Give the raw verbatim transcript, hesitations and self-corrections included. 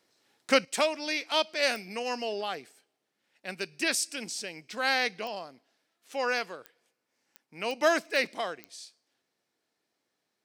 could totally upend normal life. And the distancing dragged on forever. No birthday parties.